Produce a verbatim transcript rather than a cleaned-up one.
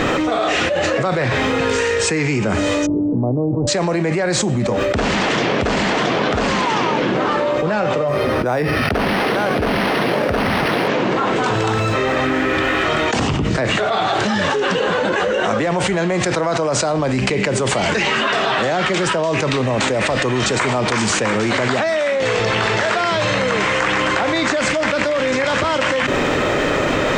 Vabbè, sei viva. Ma noi possiamo rimediare subito. Un altro? Dai. Dai. Ecco. Abbiamo finalmente trovato la salma di Che cazzo fare. E anche questa volta Blu Notte ha fatto luce su un altro mistero italiano. Ehi! E vai! Amici ascoltatori, nella parte...